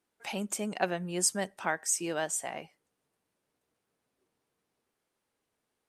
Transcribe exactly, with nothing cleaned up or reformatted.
Painting of Amusement Parks U S A